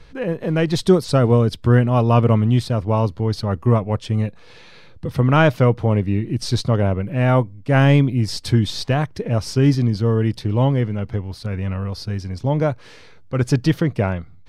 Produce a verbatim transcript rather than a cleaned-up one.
And they just do it so well. It's brilliant. I love it. I'm a New South Wales boy, so I grew up watching it. But from an A F L point of view, it's just not going to happen. Our game is too stacked. Our season is already too long, even though people say the N R L season is longer. But it's a different game.